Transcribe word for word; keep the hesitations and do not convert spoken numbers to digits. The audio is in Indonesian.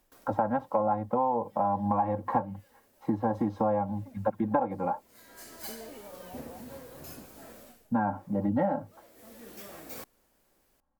kesannya sekolah itu uh, melahirkan siswa-siswa yang pintar-pintar gitu lah. Nah, jadinya